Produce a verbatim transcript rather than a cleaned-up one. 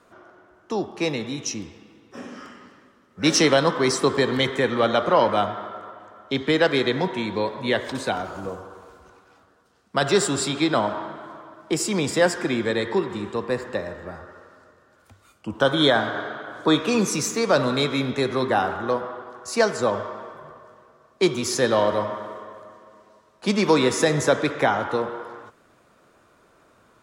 Tu che ne dici? Dicevano questo per metterlo alla prova e per avere motivo di accusarlo. Ma Gesù si chinò e si mise a scrivere col dito per terra. Tuttavia, poiché insistevano nell'interrogarlo, si alzò e disse loro: chi di voi è senza peccato